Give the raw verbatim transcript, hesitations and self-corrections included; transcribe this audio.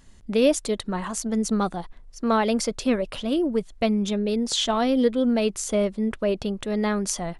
There stood my husband's mother, smiling satirically, with Benjamin's shy little maidservant waiting to announce her.